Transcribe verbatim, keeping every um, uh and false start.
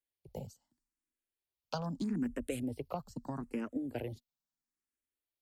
Talon ilmettä pehmesi kaksi korkeaa Unkarin